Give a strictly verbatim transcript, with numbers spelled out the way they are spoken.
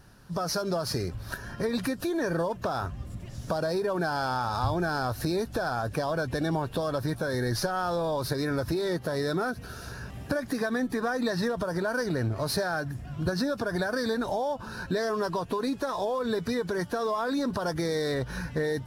Pasando así, el que tiene ropa para ir a una, a una fiesta, que ahora tenemos toda la fiesta de egresados, se vienen las fiestas y demás, prácticamente va y la lleva para que la arreglen, o sea, la lleva para que la arreglen o le hagan una costurita o le pide prestado a alguien para que eh,